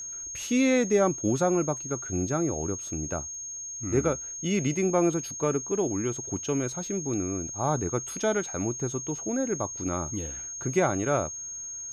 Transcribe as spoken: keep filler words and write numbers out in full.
피해에 대한 보상을 받기가 굉장히 어렵습니다. 음. 내가 이 리딩방에서 주가를 끌어올려서 고점에 사신 분은 아 내가 투자를 잘못해서 또 손해를 봤구나. 예. 그게 아니라